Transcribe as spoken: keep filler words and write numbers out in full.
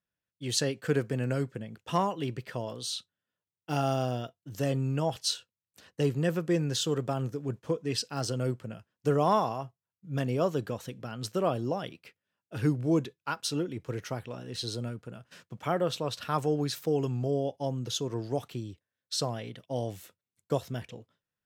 you say it could have been an opening, partly because uh, they're not, they've never been the sort of band that would put this as an opener. There are many other Gothic bands that I like who would absolutely put a track like this as an opener, but Paradise Lost have always fallen more on the sort of rocky side of goth metal.